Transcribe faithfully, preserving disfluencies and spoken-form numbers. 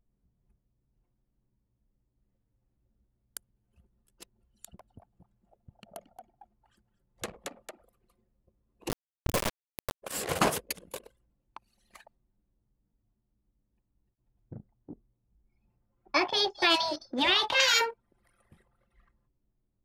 Okay, Slenny, here I come.